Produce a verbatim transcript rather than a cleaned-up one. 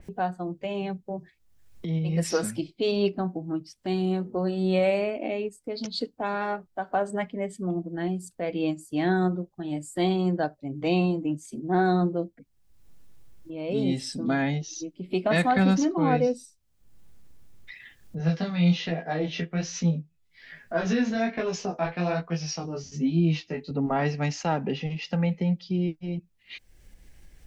Passa um tempo, tem Isso. pessoas que ficam por muito tempo, e é, é isso que a gente está tá fazendo aqui nesse mundo, né? Experienciando, conhecendo, aprendendo, ensinando, e é Isso, isso. mas E o que ficam é são essas aquelas coisas. memórias. Exatamente. Aí, tipo assim, às vezes é aquela, sa- aquela coisa saudosista e tudo mais, mas sabe, a gente também tem que